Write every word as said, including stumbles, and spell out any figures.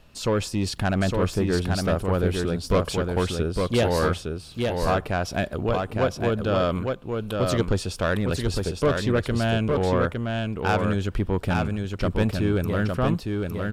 source these kind of mentor figures kind of stuff, whether it's like books or courses, books yes. or courses, yes. or podcasts. I, what, podcasts. What would um, what would um, what's a good place to start? Any like specific books you recommend, or avenues or people can avenues or jump into and learn from?